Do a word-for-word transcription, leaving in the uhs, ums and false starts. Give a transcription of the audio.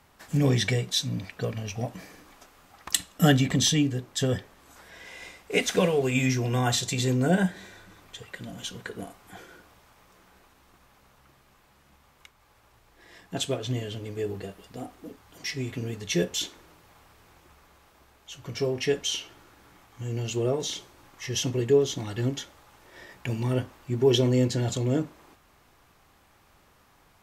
noise gates and God knows what. And you can see that uh, it's got all the usual niceties in there. Take a nice look at that. That's about as near as I'm going to be able to get with that, but I'm sure you can read the chips. Some control chips, who knows what else. I'm sure somebody does, I don't. Don't matter, you boys on the internet will know.